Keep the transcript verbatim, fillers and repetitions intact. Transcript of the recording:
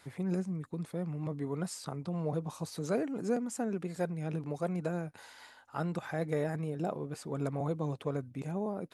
المؤلفين لازم يكون فاهم، هما بيبقوا ناس عندهم موهبة خاصة، زي زي مثلا اللي بيغني. هل المغني ده عنده حاجة يعني؟ لا، بس ولا موهبة هو اتولد بيها، هو